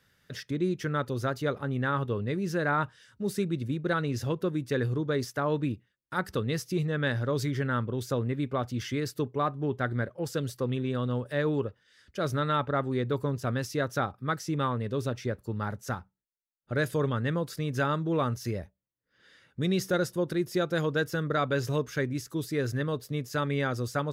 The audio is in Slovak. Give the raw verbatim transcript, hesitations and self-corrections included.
štyri, čo na to zatiaľ ani náhodou nevyzerá, musí byť vybraný zhotoviteľ hrubej stavby. Ak to nestihneme, hrozí, že nám Brusel nevyplatí šiestu platbu takmer osemsto miliónov eur. Čas na nápravu je do konca mesiaca, maximálne do začiatku marca. Reforma nemocníc a ambulancie. Ministerstvo tridsiateho decembra bez hĺbšej diskusie s nemocnicami a so samosprávnymi